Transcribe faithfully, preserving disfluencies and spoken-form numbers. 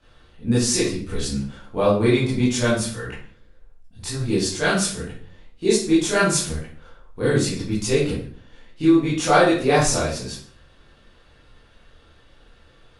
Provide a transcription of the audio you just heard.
in the city prison while waiting to be transferred. Until he is transferred, he is to be transferred. Where is he to be taken? He will be tried at the assizes.